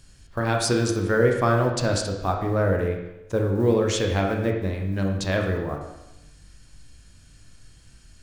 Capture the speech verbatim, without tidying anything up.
Perhaps it is the very final test of popularity that a ruler should have a nickname known to everyone.